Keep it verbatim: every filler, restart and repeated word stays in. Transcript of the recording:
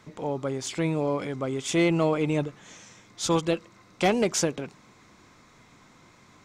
or by a string or a, by a chain or any other source that can excite it.